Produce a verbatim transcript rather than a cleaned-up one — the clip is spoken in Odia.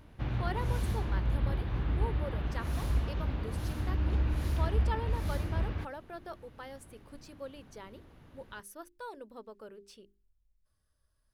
ପରାମର୍ଶ ମାଧ୍ୟମରେ ମୁଁ ମୋର ଚାପ ଏବଂ ଦୁଶ୍ଚିନ୍ତାକୁ ପରିଚାଳନା କରିବାର ଫଳପ୍ରଦ ଉପାୟ ଶିଖୁଛି ବୋଲି ଜାଣି ମୁଁ ଆଶ୍ୱସ୍ତ ଅନୁଭବ କରୁଛି।